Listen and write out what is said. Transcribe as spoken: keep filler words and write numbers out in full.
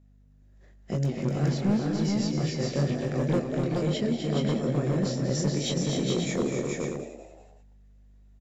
And if you ask me, this is much better than the public publication, public awareness, and exhibition show.